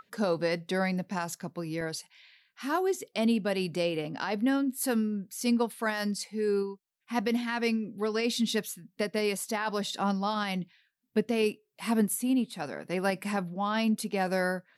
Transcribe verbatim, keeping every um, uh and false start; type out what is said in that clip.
COVID during the past couple of years. How is anybody dating? I've known some single friends who have been having relationships that they established online, but they haven't seen each other. They like have wine together